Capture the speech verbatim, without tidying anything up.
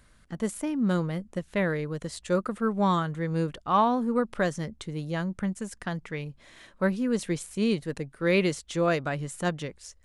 At the same moment the fairy, with a stroke of her wand, removed all who were present to the young prince's country, where he was received with the greatest joy by his subjects.